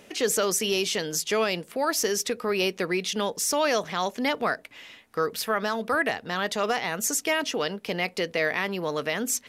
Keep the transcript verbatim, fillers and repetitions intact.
Associations joined forces to create the Regional Soil Health Network. Groups from Alberta, Manitoba, and Saskatchewan connected their annual events